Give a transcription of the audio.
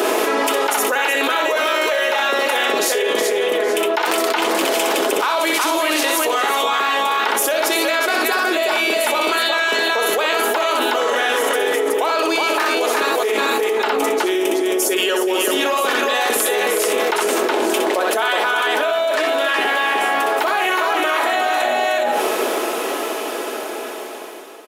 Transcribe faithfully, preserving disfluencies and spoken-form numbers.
Spreading my word, I am shit. I'll be doing this for a while. Searching every place for my land. Cause when from the rest, all we had was nothing. Say you was zero and blessings. But I had hope in my head, fire on my head.